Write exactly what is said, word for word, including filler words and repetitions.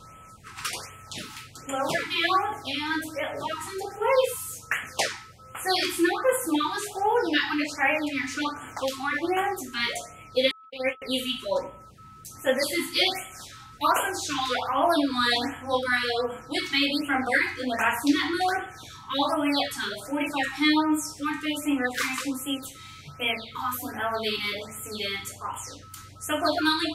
Lower down, and it locks into place. So it's not the smallest fold. You might want to try it in your trunk beforehand, but it is a very easy fold. So this is it. Awesome stroller, all in one. Will grow with baby from birth in the bassinet mode, all the way up to forty-five pounds, forward-facing, rear-facing seats, and awesome elevated seated option. So click on the link